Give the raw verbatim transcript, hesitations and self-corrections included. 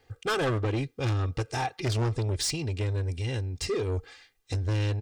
Not everybody, um, but that is one thing we've seen again and again too. And then